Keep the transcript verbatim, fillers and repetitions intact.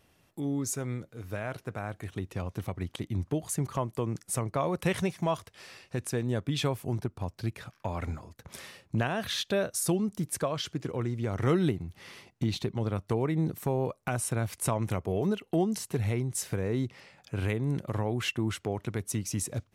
Aus dem Werdenberger Theaterfabrik in Buchs im Kanton Sankt Gallen. Technik gemacht hat Svenja Bischoff und der Patrick Arnold. Nächsten Sonntag zu Gast bei der Olivia Röllin ist die Moderatorin von S R F Sandra Bohner und der Heinz Frey, Rennrollstuhlsportler bzw. ein